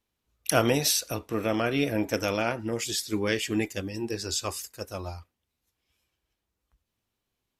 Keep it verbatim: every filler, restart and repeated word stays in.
A més, el programari en català no es distribueix únicament des de Softcatalà.